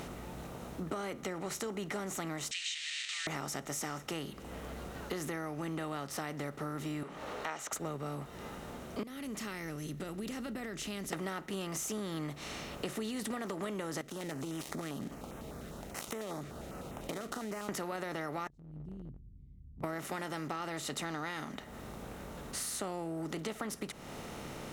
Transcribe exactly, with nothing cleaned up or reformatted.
But there will still be gunslingers stationed in the house at the south gate. Is there a window outside their purview? Asks Lobo. Not entirely, but we'd have a better chance of not being seen if we used one of the windows at the end of the east wing. Still, it'll come down to whether they're watching the gate, or if one of them bothers to turn around. So, the difference between